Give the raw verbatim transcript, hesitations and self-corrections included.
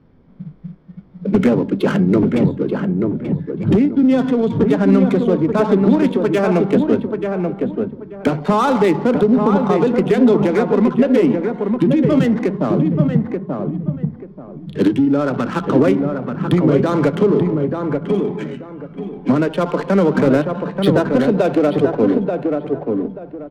بیا په جهنم کې په جهنم کې دې دنیا کې اوس په جهنم کې سوځي تاسو ګورئ چې په جهنم کې سوځي په جهنم کې سوځي دا فعال دی سر د موږ په مقابل کې جنگ او جګړه پر مخ نه دی د دې په منځ کې سال د دې په منځ کې سال د دې لاره پر حق وای د میدان غټلو میدان غټلو معنا چا پښتنه وکړه چې دا څه دا جرأت وکړو